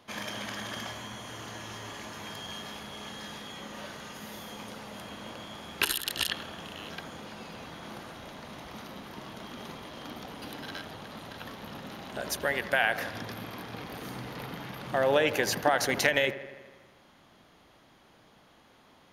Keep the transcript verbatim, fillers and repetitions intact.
Let's bring it back. Our lake is approximately ten acres.